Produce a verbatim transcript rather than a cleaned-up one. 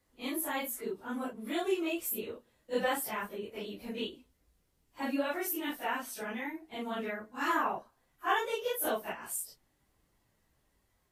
inside scoop on what really makes you the best athlete that you can be. Have you ever seen a fast runner and wonder, wow, how did they get so fast?